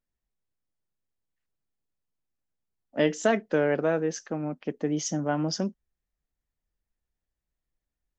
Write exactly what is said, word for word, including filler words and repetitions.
Exacto, ¿verdad? Es como que te dicen, vamos a un